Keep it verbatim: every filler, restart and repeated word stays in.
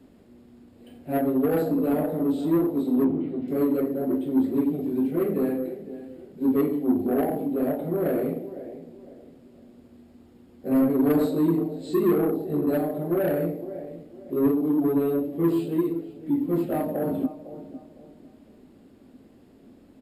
Having lost the Dow comes sealed because the liquid from trade deck number two is leaking through the trade deck, the debate will go on to Dow comer A. And having lost the seal in Dow comer A, the liquid will then push the, be pushed up onto